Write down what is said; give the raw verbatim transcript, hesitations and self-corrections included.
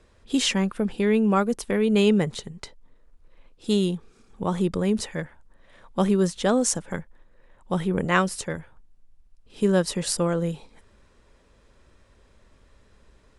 He shrank from hearing Margaret's very name mentioned. He, while he blames her, while he was jealous of her, while he renounced her, he loves her sorely.